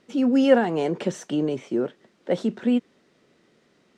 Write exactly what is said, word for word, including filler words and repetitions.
Ti wir angen cysgu neithiwr, felly pryd